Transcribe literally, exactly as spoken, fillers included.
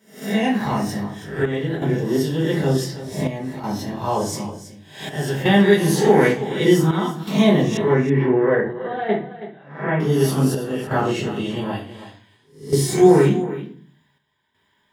Fan content permitted under the Wizard of the Coast fan content policy. As a fan-written story, it is not canon to our usual work, but frankly this one says that it probably should be anyway. The story